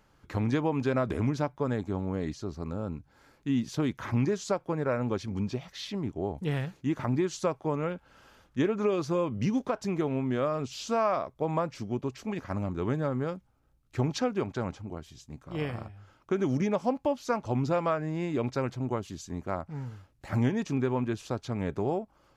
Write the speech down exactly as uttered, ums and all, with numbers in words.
경제범죄나 뇌물사건의 경우에 있어서는 이 소위 강제수사권이라는 것이 문제의 핵심이고 예. 이 강제수사권을 예를 들어서 미국 같은 경우면 수사권만 주고도 충분히 가능합니다. 왜냐하면 경찰도 영장을 청구할 수 있으니까. 예. 그런데 우리는 헌법상 검사만이 영장을 청구할 수 있으니까 음. 당연히 중대범죄수사청에도